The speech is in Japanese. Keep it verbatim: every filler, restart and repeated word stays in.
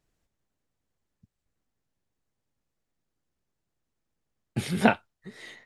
まあ、